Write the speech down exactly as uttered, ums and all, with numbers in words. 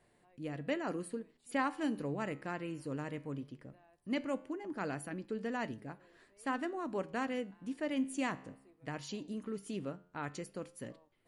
iar Belarusul se află într-o oarecare izolare politică. Ne propunem ca la summitul de la Riga să avem o abordare diferențiată, dar și inclusivă a acestor țări.